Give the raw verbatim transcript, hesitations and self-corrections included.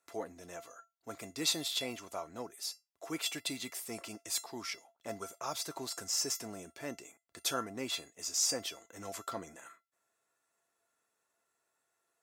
important than ever. When conditions change without notice, quick strategic thinking is crucial, and with obstacles consistently impending, determination is essential in overcoming them.